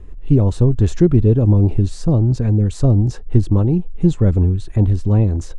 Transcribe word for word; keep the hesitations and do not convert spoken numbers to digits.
He also distributed among his sons and their sons his money, his revenues, and his lands.